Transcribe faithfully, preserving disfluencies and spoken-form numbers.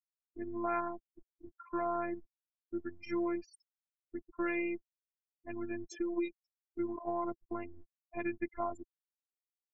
We laugh, we cried, we rejoiced, we prayed, and within two weeks we were on a plane headed to Kazakhstan.